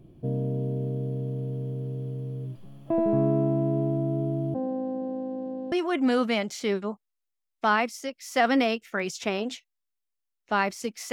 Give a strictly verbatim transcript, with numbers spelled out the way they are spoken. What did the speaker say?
We would move into five, six, seven, eight, phrase change. Five, six,